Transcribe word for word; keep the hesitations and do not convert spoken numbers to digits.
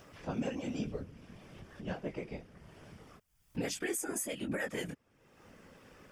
Tha merr një libër. Ja te ke ke. Me shpresën se librat e